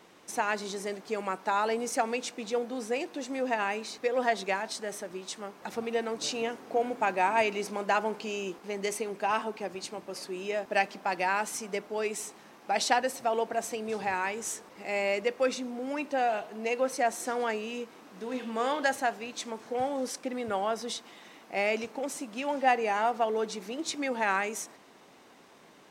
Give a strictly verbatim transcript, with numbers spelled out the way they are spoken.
mensagens dizendo que iam matá-la. Inicialmente pediam duzentos mil reais pelo resgate dessa vítima. A família não tinha como pagar, eles mandavam que vendessem um carro que a vítima possuía para que pagasse. Depois baixaram esse valor para cem mil reais. É, depois de muita negociação aí do irmão dessa vítima com os criminosos, é, ele conseguiu angariar o valor de vinte mil reais.